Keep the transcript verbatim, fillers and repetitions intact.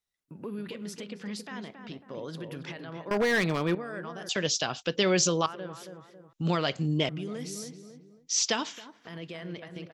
we would get mistaken for Hispanic people. It would depend on what we're wearing and when we were and all that sort of stuff. But there was a lot of more like nebulous stuff. And again, I think